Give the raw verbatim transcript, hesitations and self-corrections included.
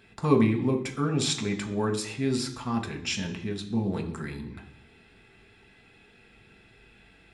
Toby looked earnestly towards his cottage and his bowling green.